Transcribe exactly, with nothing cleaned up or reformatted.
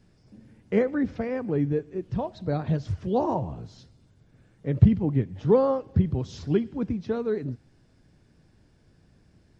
Every family that it talks about has flaws. And people get drunk, people sleep with each other. And